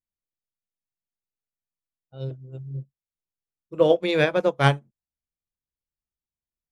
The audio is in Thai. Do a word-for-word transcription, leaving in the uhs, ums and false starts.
เออ คุณโอ๊คมีไหมประสบการณ์?